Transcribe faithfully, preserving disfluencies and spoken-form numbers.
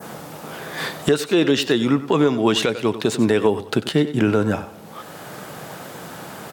예수께서 이르시되 율법에 무엇이라 기록되었으면 내가 어떻게 읽느냐.